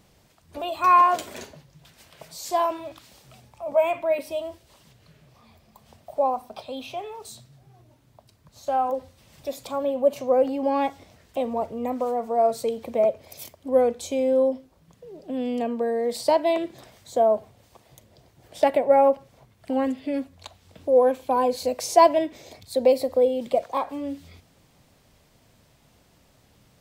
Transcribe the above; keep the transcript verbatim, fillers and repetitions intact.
We have some ramp racing qualifications. So just tell me which row you want and what number of rows. So you could pick row two, number seven. So second row, one, two, four, five, six, seven. So basically you'd get that one.